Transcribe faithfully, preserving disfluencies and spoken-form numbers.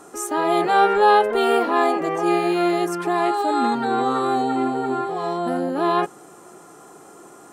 Sign of love behind the tears cried for no one.